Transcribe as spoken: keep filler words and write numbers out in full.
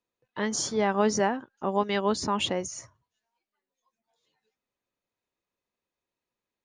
Ainsi à Rosa Romero Sánchez.